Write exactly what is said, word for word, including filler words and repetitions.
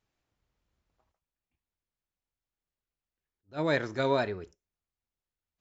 давай разговаривать